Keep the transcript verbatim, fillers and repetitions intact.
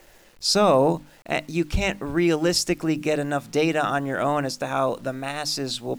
So uh, you can't realistically get enough data on your own as to how the masses will